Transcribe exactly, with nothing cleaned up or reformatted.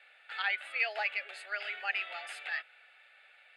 I feel like it was really money well spent.